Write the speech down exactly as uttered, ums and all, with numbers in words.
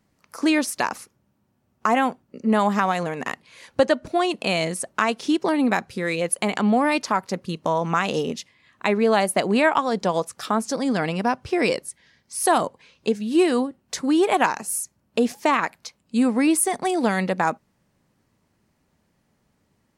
Clear stuff. I don't know how I learned that. But the point is, I keep learning about periods, and the more I talk to people my age, I realize that we are all adults constantly learning about periods. So if you tweet at us a fact you recently learned about